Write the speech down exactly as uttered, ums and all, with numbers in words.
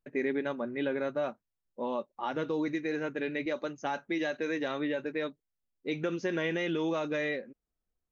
तेरे बिना मन नहीं लग रहा था। और आदत हो गई थी तेरे साथ रहने की, अपन साथ भी जाते थे जहां भी जाते थे। अब एकदम से नए नए लोग आ गए,